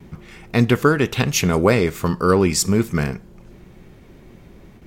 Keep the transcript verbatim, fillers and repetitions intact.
and divert attention away from Early's movement.